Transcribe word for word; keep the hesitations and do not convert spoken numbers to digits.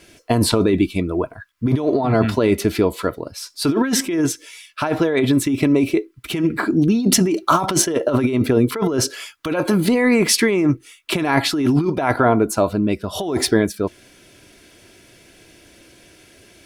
And so they became the winner. We don't want mm-hmm. our play to feel frivolous. So the risk is high player agency can make it can lead to the opposite of a game feeling frivolous, but at the very extreme can actually loop back around itself and make the whole experience feel